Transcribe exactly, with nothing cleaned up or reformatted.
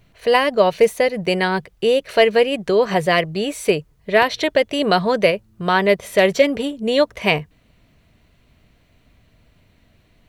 Flag officer दिनांक एक फरवरी दो हजार बीस से राष्ट्रपति महोदय मानद सर्जन भी नियुक्त हैं।